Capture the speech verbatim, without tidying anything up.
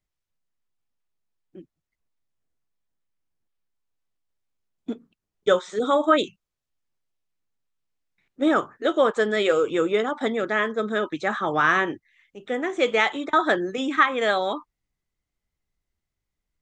嗯嗯，有时候会没有。如果真的有有约到朋友，当然跟朋友比较好玩。你跟那些等下遇到很厉害的哦，